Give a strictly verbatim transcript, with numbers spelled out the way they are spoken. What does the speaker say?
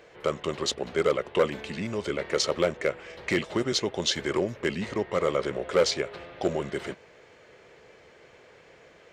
tanto en responder al actual inquilino de la Casa Blanca, que el jueves lo consideró un peligro para la democracia, como en defender